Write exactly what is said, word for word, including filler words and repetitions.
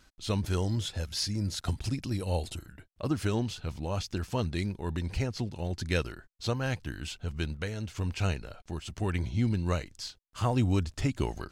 Some films have scenes completely altered. Other films have lost their funding or been canceled altogether. Some actors have been banned from China for supporting human rights. Hollywood takeover